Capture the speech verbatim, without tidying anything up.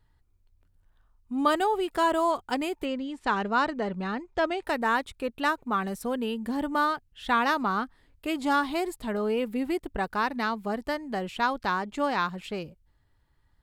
મનોવિકારો અને તેની સારવાર દરમિયાન તમે કદાચ કેટલાક માણસોને ઘરમાં, શાળામાં કે જાહેર સ્થળોએ વિવિધ પ્રકારના વર્તન દર્શાવતા જોયા હશે.